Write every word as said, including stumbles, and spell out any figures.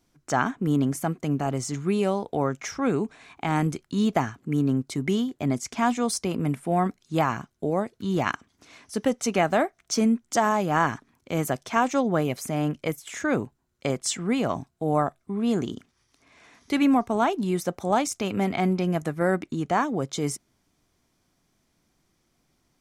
자, meaning something that is real or true, and 이다, meaning to be, in its casual statement form, 야 or 이야. So put together, 진짜야 is a casual way of saying it's true, it's real, or really. To be more polite, use the polite statement ending of the verb 이다, which is